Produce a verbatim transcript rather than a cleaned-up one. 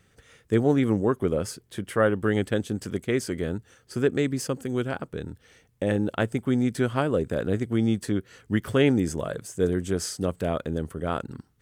They won't even work with us to try to bring attention to the case again so that maybe something would happen. And I think we need to highlight that. And I think we need to reclaim these lives that are just snuffed out and then forgotten.